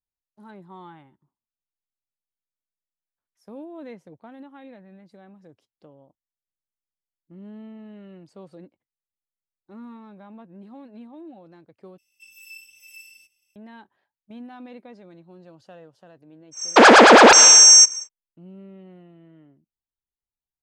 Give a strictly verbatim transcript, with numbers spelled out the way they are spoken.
はいはい。そうです。お金の入りが全然違いますよ、きっと。うーん、そうそう。にうーん、頑張って、日本、日本をなんか強みんな、みんなアメリカ人は日本人おしゃれおしゃれってみんな言ってる。うーん。